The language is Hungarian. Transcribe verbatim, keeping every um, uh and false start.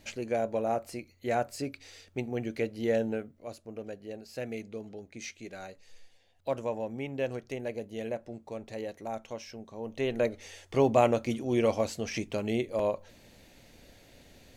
ligában látszik, játszik, mint mondjuk egy ilyen, azt mondom, egy ilyen szemétdombon kiskirály. Adva van minden, hogy tényleg egy ilyen lepunkant helyet láthassunk, ahol tényleg próbálnak így újra hasznosítani a